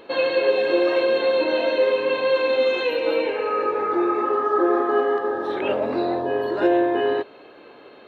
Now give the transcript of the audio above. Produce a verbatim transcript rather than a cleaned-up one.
Slow.